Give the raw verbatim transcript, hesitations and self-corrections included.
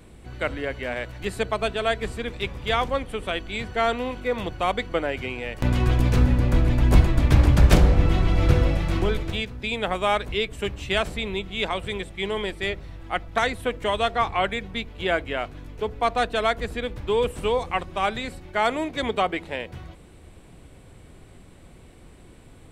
कर लिया गया है, जिससे पता चला कि सिर्फ इक्यावन सोसाइटीज कानून के मुताबिक बनाई गई हैं। मुल्क की तीन हजार एक सौ छियासी निजी हाउसिंग स्कीमों में से अट्ठाईस सौ चौदह का ऑडिट भी किया गया, तो पता चला कि सिर्फ दो सौ अड़तालीस कानून के मुताबिक हैं।